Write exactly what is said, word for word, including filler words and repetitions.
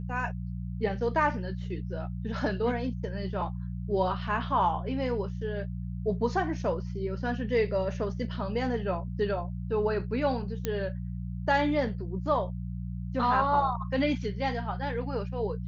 大演奏大型的曲子，就是很多人一起的那种。我还好，因为我是我不算是首席，我算是这个首席旁边的这种这种，就我也不用就是担任独奏，就还好，哦、跟着一起这样就好。但如果有时候我去